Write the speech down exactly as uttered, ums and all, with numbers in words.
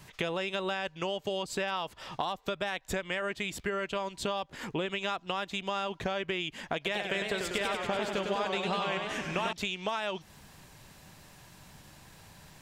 Galinga Lad, north or south. Off the back, Temerity Spirit on top. Looming up, ninety mile Kobe. Again, Venta Scout, Coaster winding home. ninety mile